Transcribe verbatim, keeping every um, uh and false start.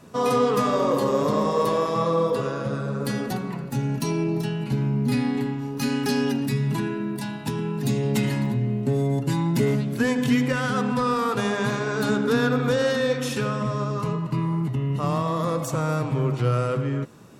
Think you got money, better make sure hard time will drive you.